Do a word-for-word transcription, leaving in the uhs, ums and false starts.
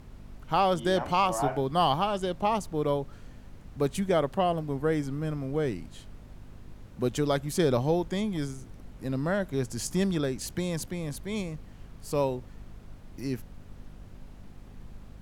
How is yeah, that possible? Right. No, how is that possible though? But you got a problem with raising minimum wage. But you're like you said, the whole thing is in America is to stimulate, spend, spend, spend. So if